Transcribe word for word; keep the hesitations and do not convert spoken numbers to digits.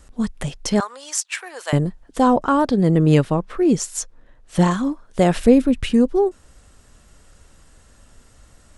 What they tell me is true, then. Thou art an enemy of our priests. Thou, their favorite pupil?